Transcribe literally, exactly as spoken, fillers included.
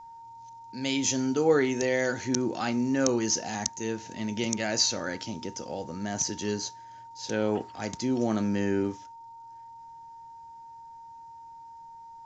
Majandori there, who I know is active. And again, guys, sorry I can't get to all the messages. So I do want to move